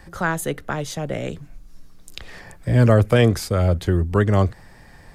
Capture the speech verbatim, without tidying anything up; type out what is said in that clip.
classic by Sade. And our thanks uh, to Bring It On